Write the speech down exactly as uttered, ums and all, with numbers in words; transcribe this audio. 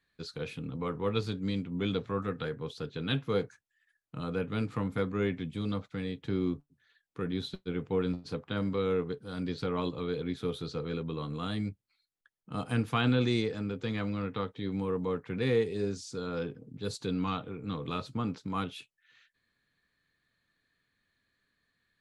discussion about what does it mean to build a prototype of such a network uh, that went from February to June of twenty-two, produced a report in September, and these are all resources available online. Uh, and finally, and the thing I'm going to talk to you more about today is uh, just in March, no, last month, March